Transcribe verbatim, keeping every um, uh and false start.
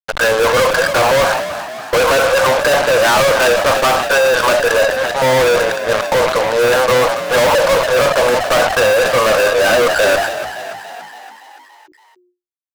Yo creo que estamos hoy más que nunca pegados a esta parte del materialismo, del consumiendo. Yo me considero también parte de eso, la realidad, o sea.